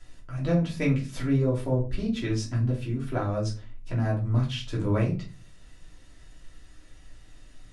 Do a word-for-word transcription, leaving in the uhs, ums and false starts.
I don't think three or four peaches and a few flowers can add much to the weight.